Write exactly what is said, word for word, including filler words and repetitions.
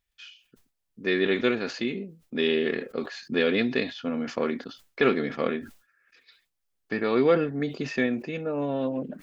De directores así, de, Ox- de Oriente, es uno de mis favoritos. Creo que mi favorito. Pero igual Mickey Seventino